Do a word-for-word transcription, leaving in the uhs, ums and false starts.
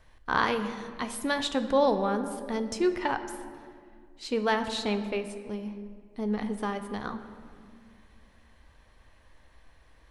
I, I smashed a bowl once, and two cups. She laughed shamefacedly, and met his eyes now.